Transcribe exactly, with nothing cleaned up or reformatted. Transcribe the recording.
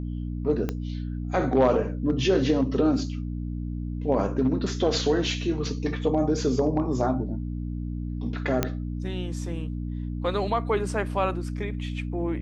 Beleza. Agora, no dia a dia no trânsito, porra, tem muitas situações que você tem que tomar uma decisão humanizada, né? Complicado. Sim, sim. Quando uma coisa sai fora do script, tipo,